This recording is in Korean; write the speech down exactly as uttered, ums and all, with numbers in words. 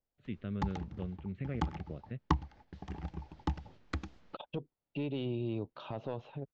수 있다면은 넌 좀 생각이 바뀔 것 같아? 가족끼리 가서 살